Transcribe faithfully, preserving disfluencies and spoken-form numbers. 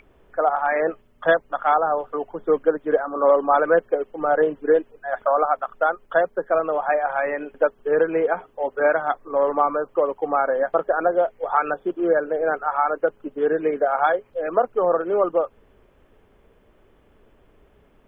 kala ahaayeen qayb dhaqaalaha wuxuu ku soo gali jiray ama nolol maalmeedka ay ku maareyn jireen in ay xoolaha dhaqtaan qaybta kalena waxay ahaayeen dad beeraley ah oo beeraha nolol maalmeedkooda ku maareeya marka anaga waxaan nasiib u yeelnay inaan ahaano dadkii beeraleyda ahay markii hore nin walba